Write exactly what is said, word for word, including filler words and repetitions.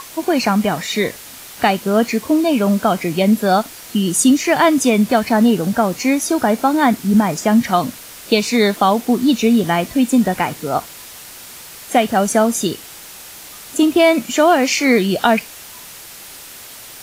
会上表示，改革指控内容告知原则与刑事案件调查内容告知修改方案一脉相承，也是法务部一直以来推进的改革。再一条消息，今天首尔市与二